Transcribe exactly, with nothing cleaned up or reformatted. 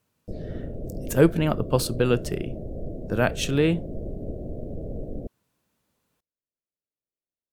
It's opening up the possibility that actually